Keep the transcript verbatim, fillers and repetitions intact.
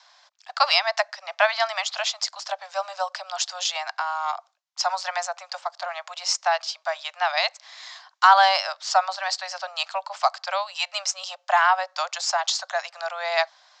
Ako vieme, tak nepravidelný menštruačný cyklus trápi veľmi veľké množstvo žien a samozrejme za týmto faktorom nebude stať iba jedna vec, ale samozrejme stojí za to niekoľko faktorov. Jedným z nich je práve to, čo sa častokrát ignoruje,